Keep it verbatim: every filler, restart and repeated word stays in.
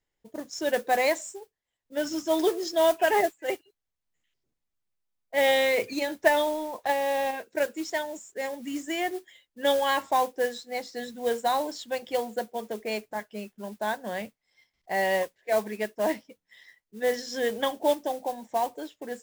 O professor aparece, mas os alunos não aparecem. Uh, e então, uh, pronto, isto é um, é um dizer, não há faltas nestas duas aulas, se bem que eles apontam quem é que está, quem é que não está, não é? Uh, porque é obrigatório. Mas uh, não contam como faltas, por,